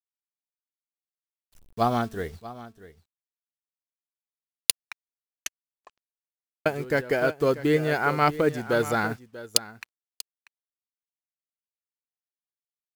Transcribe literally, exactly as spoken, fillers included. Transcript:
one one three one one three nkeke etɔgbie nye ama ƒe dzigbezã